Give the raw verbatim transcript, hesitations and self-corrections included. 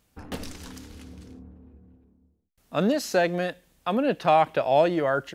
On this segment, I'm going to talk to all you archers